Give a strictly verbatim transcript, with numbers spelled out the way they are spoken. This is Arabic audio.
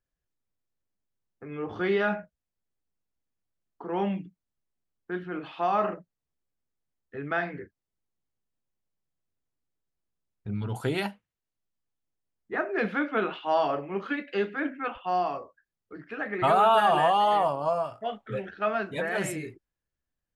الملوخية، كرومب، فلفل الحار، المانجا. الملوخية. يا ابني الفلفل الحار، ملوخية ايه؟ فلفل حار. قلت لك اه الإجابة سهلة. اه اه فكر لا. خمس يا ابني بس دقايق